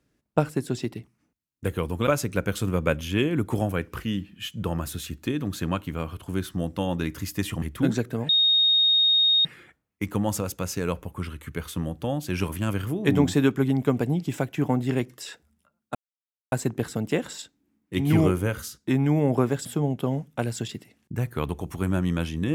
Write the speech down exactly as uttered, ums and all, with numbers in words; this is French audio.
par cette société. D'accord, donc là, c'est que la personne va badger, le courant va être pris dans ma société, donc c'est moi qui va retrouver ce montant d'électricité sur mes tours. Exactement. Et comment ça va se passer alors pour que je récupère ce montant? C'est je reviens vers vous? Et ou... donc, c'est de plugin company qui facture en direct à cette personne tierce. Et qui nous, reverse? Et nous, on reverse ce montant à la société. D'accord, donc on pourrait même imaginer